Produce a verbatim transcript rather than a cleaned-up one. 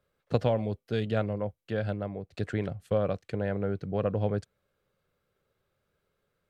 Tatar mot Gannon och Henna mot Katrina för att kunna jämna ut det båda. Då har vi ett